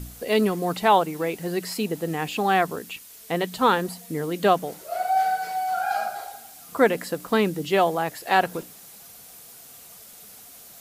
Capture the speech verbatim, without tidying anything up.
The annual mortality rate has exceeded the national average, and at times nearly double. Critics have claimed the jail lacks adequate